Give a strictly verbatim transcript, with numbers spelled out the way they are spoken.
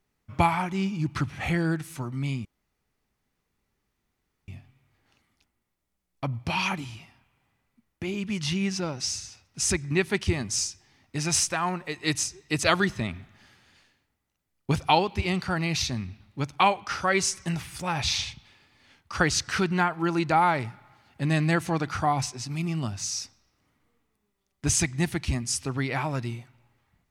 body you prepared for me. A body, baby Jesus. The significance is astounding. It's, it's everything. Without the incarnation, without Christ in the flesh, Christ could not really die. And then therefore the cross is meaningless. The significance, the reality.